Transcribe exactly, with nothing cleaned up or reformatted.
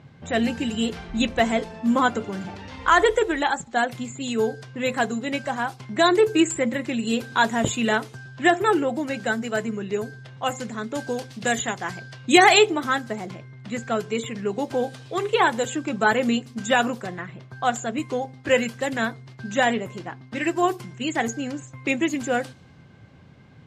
चलने के लिए ये पहल महत्वपूर्ण है। आदित्य बिरला अस्पताल की सीईओ रेखा दुबे ने कहा, गांधी पीस सेंटर के लिए आधारशिला रखना लोगों में गांधीवादी मूल्यों और सिद्धांतों को दर्शाता है। यह एक महान पहल है जिसका उद्देश्य लोगों को उनके आदर्शों के बारे में जागरूक करना है और सभी को प्रेरित करना जारी रखेगा। Bureau report, V news, Pimpri Chinchwad.